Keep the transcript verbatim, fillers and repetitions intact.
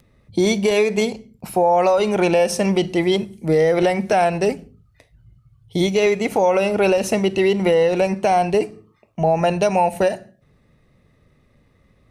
He gave the following relation between wavelength and he gave the following relation between wavelength and momentum of a